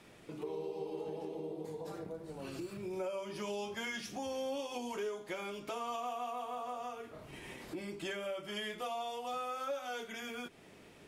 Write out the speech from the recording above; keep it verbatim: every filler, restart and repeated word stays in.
Não julgues por eu cantar que a vida